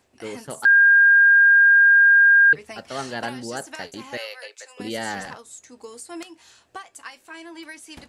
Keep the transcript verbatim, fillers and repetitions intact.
Tuh so atau anggaran buat K I P, K I P kuliah.